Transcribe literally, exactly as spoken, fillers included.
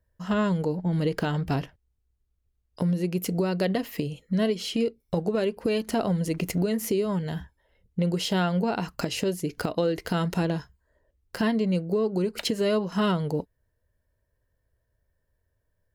muhango omuri Kampala. Omuzigiti gwa Gaddafi narishi ogu barikweta omuzigiti gw'ensi yoona nigushangwa aha kashozi ka Old Kampala kandi nigwo guri kukizayo obuhango